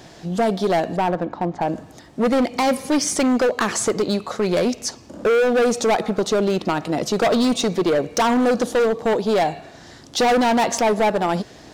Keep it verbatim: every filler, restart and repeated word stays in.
regular relevant content. Within every single asset that you create, always direct people to your lead magnet. You've got a YouTube video, download the full report here. Join our next live webinar.